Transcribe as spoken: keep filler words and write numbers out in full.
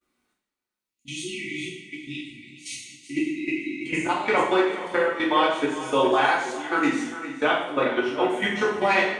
He's not going to play terribly much. This is the last year. He's definitely, there's no future plan.